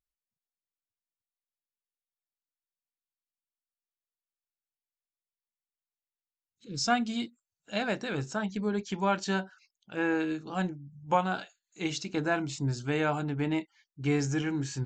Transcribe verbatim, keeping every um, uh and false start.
Sanki evet evet sanki böyle kibarca e, hani bana eşlik eder misiniz veya hani beni gezdirir misiniz?